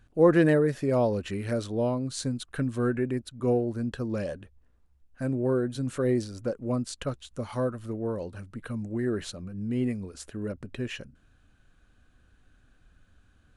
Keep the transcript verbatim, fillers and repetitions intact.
Ordinary theology has long since converted its gold into lead, and words and phrases that once touched the heart of the world have become wearisome and meaningless through repetition.